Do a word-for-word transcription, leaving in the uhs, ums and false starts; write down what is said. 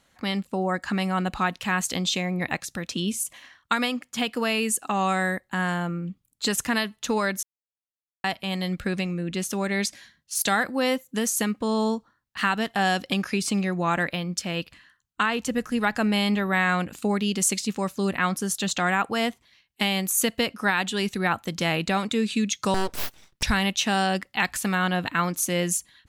for coming on the podcast and sharing your expertise. Our main takeaways are um, just kind of towards and improving mood disorders. Start with the simple habit of increasing your water intake. I typically recommend around forty to sixty-four fluid ounces to start out with, and sip it gradually throughout the day. Don't do a huge gulp trying to chug X amount of ounces